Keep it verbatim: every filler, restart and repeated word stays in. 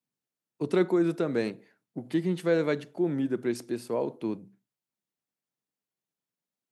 Outra coisa também, o que que a gente vai levar de comida para esse pessoal todo?